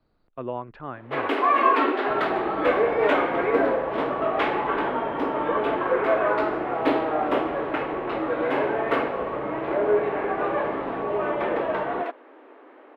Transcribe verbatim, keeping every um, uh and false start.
A long time.